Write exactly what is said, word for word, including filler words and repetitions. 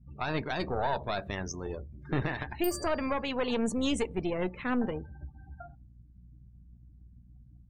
I think I think we're all probably fans of Leo. Who starred in Robbie Williams' music video, Candy?